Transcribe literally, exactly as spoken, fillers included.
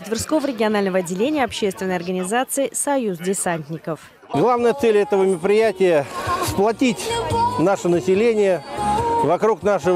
Тверского регионального отделения общественной организации «Союз десантников». Главная цель этого мероприятия – сплотить наше население вокруг нашего